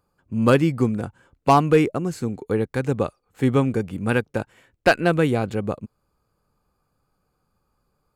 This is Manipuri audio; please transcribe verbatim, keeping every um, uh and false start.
ꯃꯔꯤꯒꯨꯝꯅ ꯄꯥꯝꯕꯩ ꯑꯃꯁꯨꯡ ꯑꯣꯏꯔꯛꯀꯗꯕ ꯐꯤꯚꯝꯒꯒꯤ ꯃꯔꯛꯇ ꯇꯠꯅꯕ ꯌꯥꯗ꯭ꯔꯕ